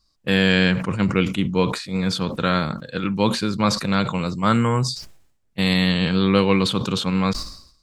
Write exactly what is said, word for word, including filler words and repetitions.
Eh, por ejemplo, el kickboxing es otra. El box es más que nada con las manos. Eh, luego los otros son más.